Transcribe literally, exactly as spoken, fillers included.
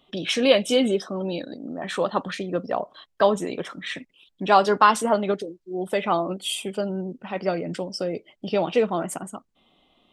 鄙视链阶级层面里面说，它不是一个比较高级的一个城市。你知道，就是巴西它的那个种族非常区分还比较严重，所以你可以往这个方面想想。